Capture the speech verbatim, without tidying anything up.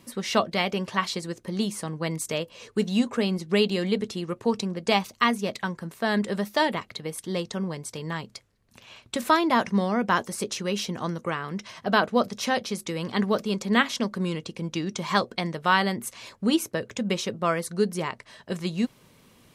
were shot dead in clashes with police on Wednesday, with Ukraine's Radio Liberty reporting the death, as yet unconfirmed, of a third activist late on Wednesday night. To find out more about the situation on the ground, about what the Church is doing and what the international community can do to help end the violence, we spoke to Bishop Boris Gudziak of the U